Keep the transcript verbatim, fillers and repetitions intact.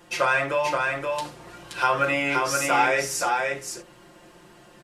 Triangle, triangle. How many, how many sides, sides?